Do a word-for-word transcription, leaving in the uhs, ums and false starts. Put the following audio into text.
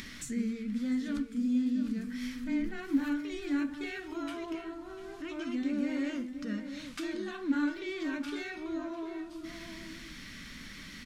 C'est bien gentil, et la Marie à Pierrot, et la Marie à Pierrot.